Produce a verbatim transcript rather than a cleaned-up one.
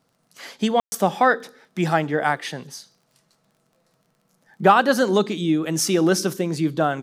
He wants the heart behind your actions. God doesn't look at you and see a list of things you've done,